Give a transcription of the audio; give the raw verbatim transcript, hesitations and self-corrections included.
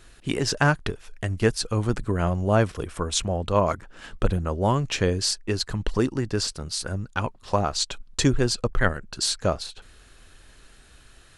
He is active and gets over the ground lively for a small dog, but in a long chase is completely distanced and outclassed to his apparent disgust.